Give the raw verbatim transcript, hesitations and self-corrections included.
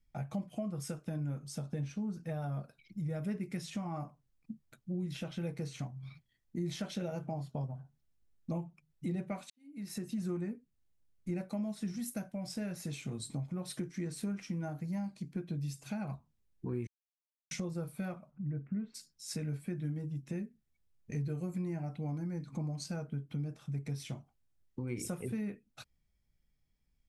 à comprendre certaines, certaines choses et à- il y avait des questions à- où il cherchait la question. Il cherchait la réponse, pardon. Donc, il est parti, il s'est isolé, il a commencé juste à penser à ces choses. Donc, lorsque tu es seul, tu n'as rien qui peut te distraire. Oui, La chose à faire le plus, c'est le fait de méditer et de revenir à toi-même et de commencer à te, te mettre des questions. oui. Ça Et fait